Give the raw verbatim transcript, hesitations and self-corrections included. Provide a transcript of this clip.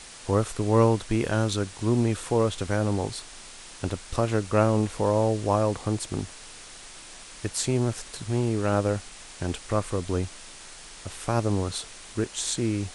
For if the world be as a gloomy forest of animals, and a pleasure ground for all wild huntsmen, it seemeth to me rather, and preferably, a fathomless rich sea